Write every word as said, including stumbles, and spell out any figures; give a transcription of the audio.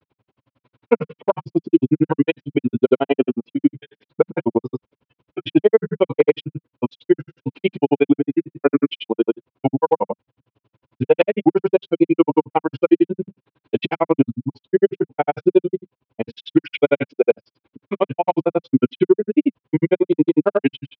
Processes never meant to be the domain of the few, but that was the shared vocation of spiritual people that live in the world. Today, we're listening to a conversation that challenges spiritual capacity and spiritual access. God calls us to maturity, humility, and courage